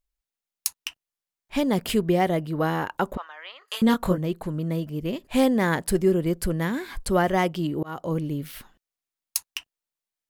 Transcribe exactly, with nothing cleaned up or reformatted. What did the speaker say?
Hena cube ya rangi wa aquamarine ina kona ikumi na igĩrĩ. Hena tũthiũrũrĩ tũna twa rangi wa olive.